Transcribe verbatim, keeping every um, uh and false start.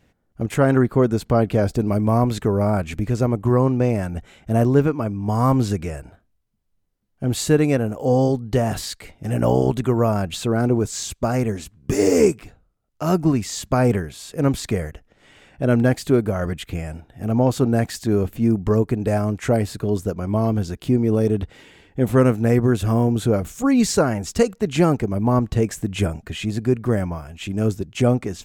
I'm trying to record this podcast in my mom's garage because I'm a grown man and I live at my mom's again. I'm sitting at an old desk in an old garage surrounded with spiders, big, ugly spiders, and I'm scared. And I'm next to a garbage can, and I'm also next to a few broken down tricycles that my mom has accumulated in front of neighbors' homes who have free signs, take the junk, and my mom takes the junk because she's a good grandma and she knows that junk is